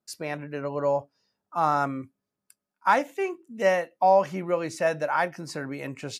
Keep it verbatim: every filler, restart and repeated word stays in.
expanded it a little. Um, I think that all he really said that I'd consider to be interest,